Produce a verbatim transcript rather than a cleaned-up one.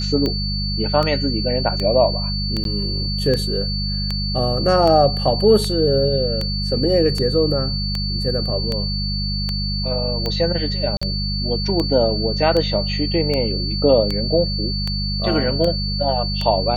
思路，也方便自己跟人打交道吧。嗯，确实。啊、呃，那跑步是什么样一个节奏呢？你现在跑步？呃，我现在是这样，我住的我家的小区对面有一个人工湖，这个人工湖呢，跑完